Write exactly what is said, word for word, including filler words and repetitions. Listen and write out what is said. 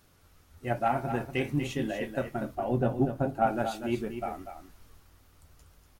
Er war der technische Leiter beim Bau der Wuppertaler Schwebebahn.